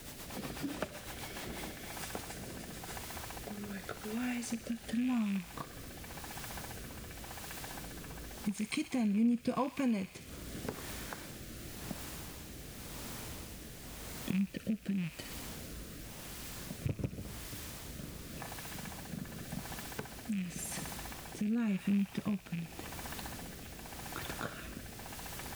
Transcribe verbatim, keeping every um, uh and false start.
Like, why is it that long? It's a kitten. You need to open it. You need to open it. Yes, it's alive. You need to open it.